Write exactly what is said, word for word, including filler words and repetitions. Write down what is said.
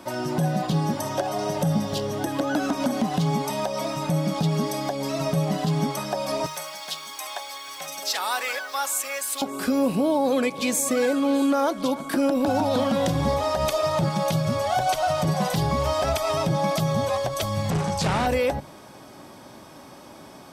चारे पासे सुख होण किसे नू ना दुख होण, चारे